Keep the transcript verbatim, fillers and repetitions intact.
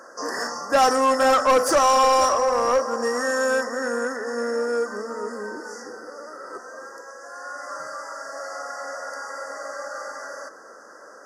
درون اتاق نیست.